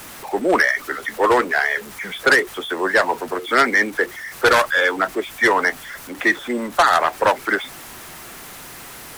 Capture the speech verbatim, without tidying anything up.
comune, quello di Bologna è più stretto se vogliamo proporzionalmente, però è una questione che si impara proprio